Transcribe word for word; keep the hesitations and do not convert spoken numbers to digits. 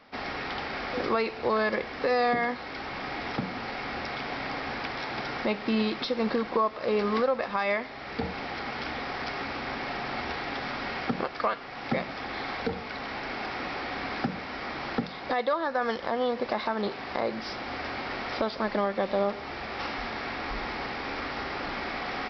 light wood right there. Make the chicken coop go up a little bit higher. Oh, come on, okay. I don't have that many. I don't even think I have any eggs, so it's not gonna work out that well.